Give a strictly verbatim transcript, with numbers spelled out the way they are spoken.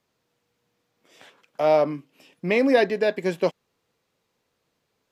Um, mainly I did that because the